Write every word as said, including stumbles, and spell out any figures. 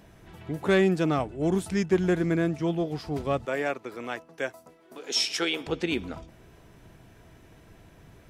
Украин жана орус лидерлери менен жолугушууга даярдыгын айтты. Что им потребно?